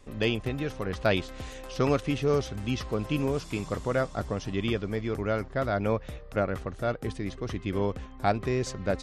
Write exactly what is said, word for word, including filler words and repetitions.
de incendios forestais. Son os fixos discontinuos que incorpora a Consellería do Medio Rural cada ano para reforzar este dispositivo antes da